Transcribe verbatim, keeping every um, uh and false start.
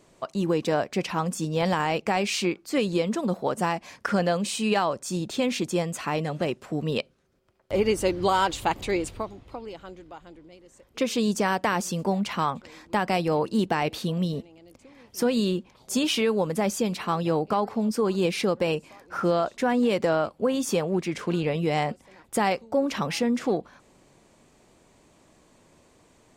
意味着这场几年来该市最严重的火灾可能需要几天时间才能被扑灭。这是一家大型工厂，大概有一百平米，所以即使我们在现场有高空作业设备和专业的危险物质处理人员，在工厂深处